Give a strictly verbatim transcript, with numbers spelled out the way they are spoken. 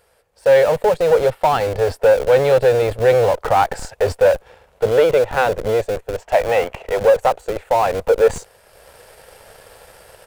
So unfortunately what you'll find is that when you're doing these ring lock cracks is that the leading hand that you're using for this technique, it works absolutely fine, but this